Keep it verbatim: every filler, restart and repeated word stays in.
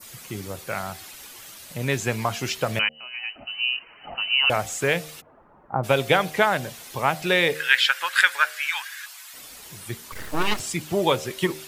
כאילו, אתה... אין איזה משהו שאתה תעשה, אבל גם כאן, פרט לרשתות חברתיות, וכל הסיפור הזה, כאילו,